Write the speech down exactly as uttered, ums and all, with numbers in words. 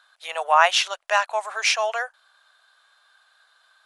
You know why she looked back over her shoulder?